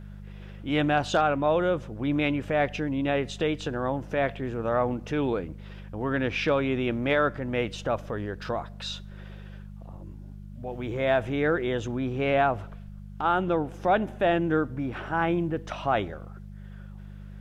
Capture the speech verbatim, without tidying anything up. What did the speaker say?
E M S Automotive, we manufacture in the United States in our own factories with our own tooling. And we're going to show you the American-made stuff for your trucks. Um, what we have here is we have on the front fender behind the tire,